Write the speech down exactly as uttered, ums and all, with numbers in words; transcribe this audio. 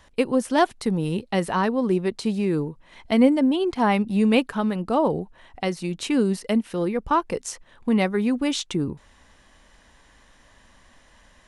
It was left to me, as I will leave it to you, and in the meantime you may come and go, as you choose, and fill your pockets, whenever you wish to.